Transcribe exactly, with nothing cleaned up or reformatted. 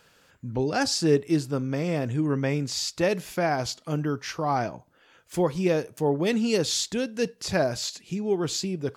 Blessed is the man who remains steadfast under trial, for he ha- for when he has stood the test, he will receive the